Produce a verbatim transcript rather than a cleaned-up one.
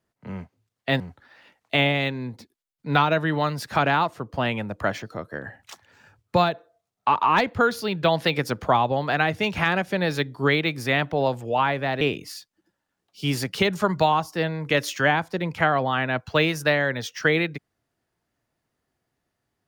Mm. And and not everyone's cut out for playing in the pressure cooker. But I personally don't think it's a problem. And I think Hanifin is a great example of why that is. He's a kid from Boston, gets drafted in Carolina, plays there, and is traded to